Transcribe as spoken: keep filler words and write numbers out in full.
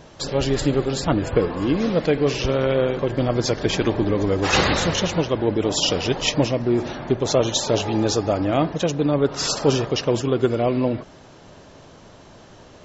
Straż jest niewykorzystany w pełni, dlatego że choćby nawet w zakresie ruchu drogowego przepisów przecież można byłoby rozszerzyć, można by wyposażyć straż w inne zadania, chociażby nawet stworzyć jakąś klauzulę generalną.